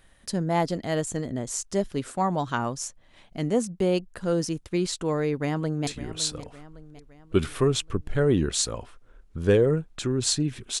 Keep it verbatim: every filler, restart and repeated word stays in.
To imagine Edison in a stiffly formal house, and this big, cozy, three-story, rambling man. To yourself. But first prepare yourself there to receive yourself.